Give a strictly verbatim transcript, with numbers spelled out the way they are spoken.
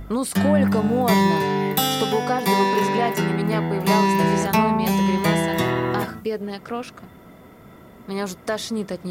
Ну сколько можно, чтобы у каждого при взгляде на меня появлялась на физиономии эта гримаса? Ах, бедная крошка. Меня уже тошнит от нее.